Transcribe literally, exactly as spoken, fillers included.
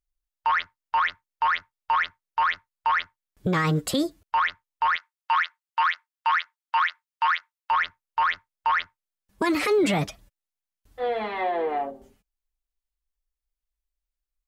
ninety, one hundred.